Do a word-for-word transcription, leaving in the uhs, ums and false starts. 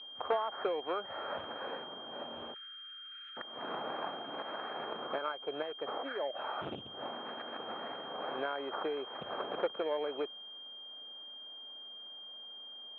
crossover, and I can make a seal. Now you see, particularly with